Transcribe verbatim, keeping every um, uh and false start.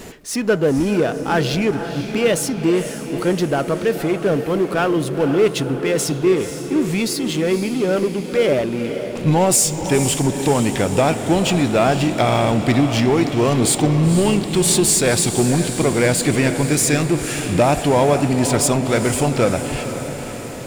Cidadania, Agir e P S D. O candidato a prefeito é Antônio Carlos Bonetti, do P S D, e o vice Jean Emiliano, do P L. Nós temos como tônica dar continuidade a um período de oito anos com muito sucesso, com muito progresso que vem acontecendo da atual administração Kleber Fontana.